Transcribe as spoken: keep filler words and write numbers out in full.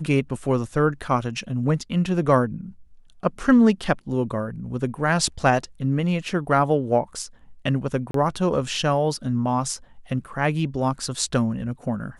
gate before the third cottage and went into the garden, a primly kept little garden with a grass plat and miniature gravel walks, and with a grotto of shells and moss and craggy blocks of stone in a corner.